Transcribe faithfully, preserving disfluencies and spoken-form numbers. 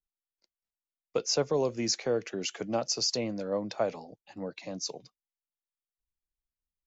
But several of these characters could not sustain their own title and were cancelled.